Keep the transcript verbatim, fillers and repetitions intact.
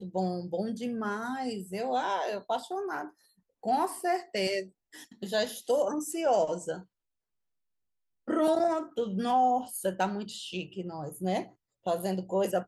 Bom, bom demais. Eu, ah, eu apaixonada. Com certeza. Já estou ansiosa. Pronto, nossa, tá muito chique nós, né? Fazendo coisa